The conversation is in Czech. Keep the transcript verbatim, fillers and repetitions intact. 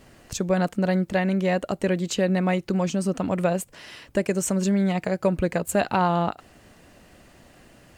potřebuje na ten ranní trénink jet a ty rodiče nemají tu možnost ho tam odvést, tak je to samozřejmě nějaká komplikace a